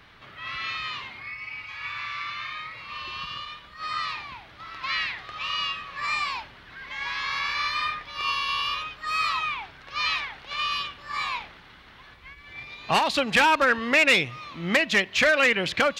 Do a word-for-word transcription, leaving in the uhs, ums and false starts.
Awesome jobber, mini midget cheerleaders, coach.